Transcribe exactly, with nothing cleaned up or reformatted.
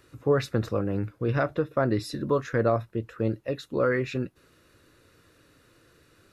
For spent learning, we have to find a suitable trade-off between exploration